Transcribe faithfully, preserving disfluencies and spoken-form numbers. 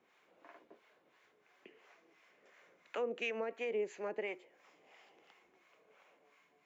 Тонкие материи смотреть.